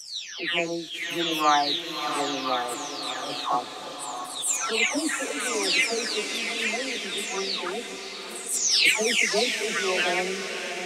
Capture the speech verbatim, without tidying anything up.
Many human-wide, human-wide responsibilities. So the case for Israel is a case that Israel really is just waiting for Israel. The case against Israel then